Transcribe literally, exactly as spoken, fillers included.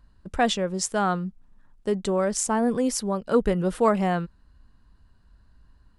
the pressure of his thumb. The door silently swung open before him.